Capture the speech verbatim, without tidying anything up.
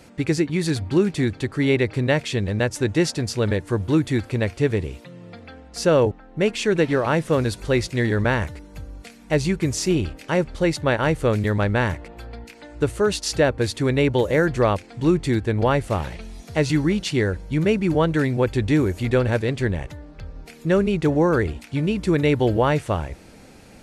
because it uses Bluetooth to create a connection, and that's the distance limit for Bluetooth connectivity. So, make sure that your iPhone is placed near your Mac. As you can see, I have placed my iPhone near my Mac. The first step is to enable AirDrop, Bluetooth and Wi-Fi. As you reach here, you may be wondering what to do if you don't have internet. No need to worry, you need to enable Wi-Fi.